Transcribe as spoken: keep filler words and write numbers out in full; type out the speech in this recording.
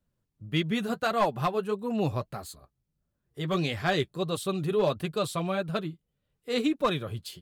ବିବିଧତାର ଅଭାବ ଯୋଗୁଁ ମୁଁ ହତାଶ, ଏବଂ ଏହା ଏକ ଦଶନ୍ଧିରୁ ଅଧିକ ସମୟ ଧରି ଏହିପରି ରହିଛି।